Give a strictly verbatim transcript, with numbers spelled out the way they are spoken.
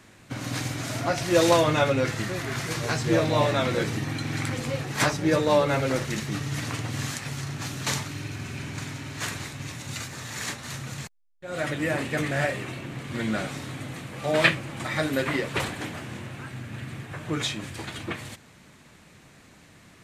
حسبي الله ونعم الوكيل. حسبي الله ونعم الوكيل. حسبي الله ونعم الوكيل فيه. شارع مليان كم هائل من الناس. هون محل مبيع كل شيء.